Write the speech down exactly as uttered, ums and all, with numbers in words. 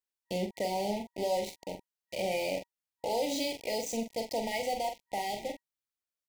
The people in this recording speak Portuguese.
Então, lógico, é, hoje eu sinto que eu estou mais adaptada